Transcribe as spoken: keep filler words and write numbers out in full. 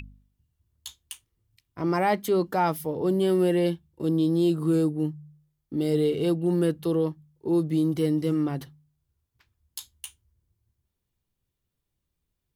Amarachi Okafor, onye nwere onyinye ịgụ egwu, mere egwu metụrụ obi ndị ndị mmadụ.